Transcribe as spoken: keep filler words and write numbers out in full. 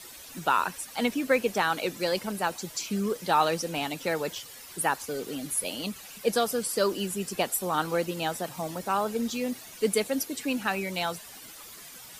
box. And if you break it down, it really comes out to two dollars a manicure, which is absolutely insane. It's also so easy to get salon-worthy nails at home with Olive and June. The difference between how your nails